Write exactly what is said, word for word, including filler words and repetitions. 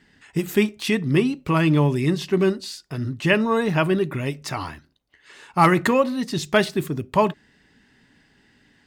It featured me playing all the instruments and generally having a great time. I recorded it especially for the podcast.